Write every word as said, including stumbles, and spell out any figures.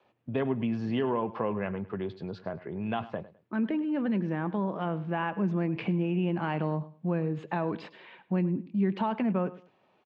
there would be zero programming produced in this country. Nothing. I'm thinking of an example of that was when Canadian Idol was out. When you're talking about